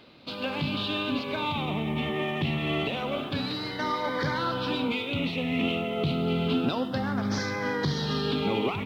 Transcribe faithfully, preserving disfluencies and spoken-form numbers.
Station's gone. There will be no country music, no ballads, no rock